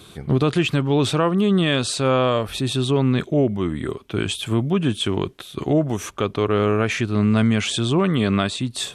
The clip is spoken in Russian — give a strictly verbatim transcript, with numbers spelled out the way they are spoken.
Вот отличное было сравнение со всесезонной обувью. То есть вы будете вот обувь, которая рассчитана на межсезонье, носить